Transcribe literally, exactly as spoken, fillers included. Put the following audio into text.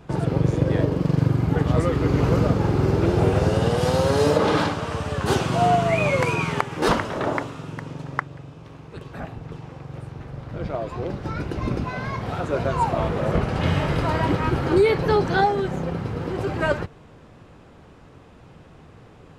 Нет, so groß!